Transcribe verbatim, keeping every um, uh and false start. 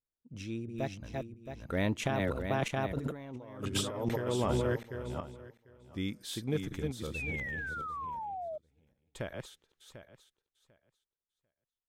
G. Beckett, Grand Chapel, Grand Chapel, Grand Lodge, South Carolina. The significance of the hand. Test. Test.